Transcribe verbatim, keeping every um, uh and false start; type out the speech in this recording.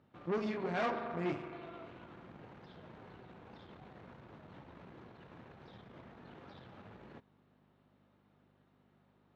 Will you help me?